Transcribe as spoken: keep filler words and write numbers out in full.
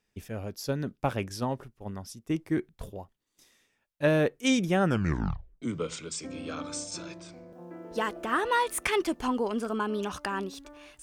Jennifer Hudson, par exemple, pour n'en citer que trois. Euh, et il y a un Américain. Überflüssige Jahreszeit. Ja, damals kannte Pongo unsere Mami noch gar nicht.